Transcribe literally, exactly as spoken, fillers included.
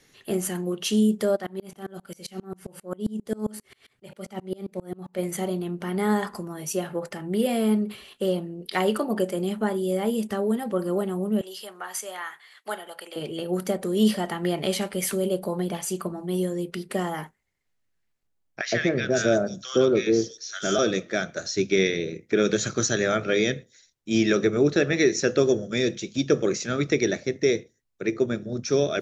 en sanguchito, también están los que se llaman fosforitos, después también podemos pensar en empanadas, como decías vos también, em, ahí como que tenés variedad y está bueno porque bueno, uno elige en base a, bueno, lo que le, le guste a tu hija también, ella que suele comer así como medio de picada. A A ella le ella me encanta encanta todo todo lo lo que que es es salado, le encanta, así que creo que todas esas cosas le van re bien. Y lo que me gusta también es que sea todo como medio chiquito, porque si no, viste que la gente por ahí come mucho,